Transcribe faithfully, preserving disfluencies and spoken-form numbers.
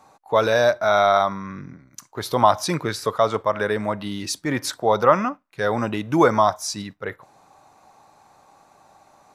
qual è um, questo mazzo. In questo caso parleremo di Spirit Squadron, che è uno dei due mazzi pre